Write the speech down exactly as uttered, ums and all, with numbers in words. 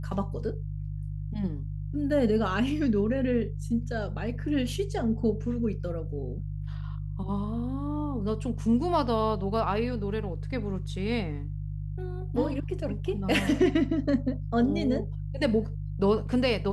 가봤거든. 음. 근데 내가 아이유 노래를 진짜 마이크를 쉬지 않고 부르고 있더라고. 아, 나 좀 궁금하다. 너가 아이유 노래를 어떻게 부를지. 음, 뭐 헉, 이렇게 저렇게? 그렇구나. 언니는? 오, 근데 목, 너, 근데 너